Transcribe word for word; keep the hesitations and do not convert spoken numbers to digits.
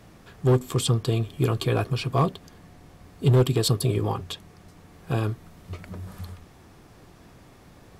vote for something you don't care that much about in order to get something you want. Um,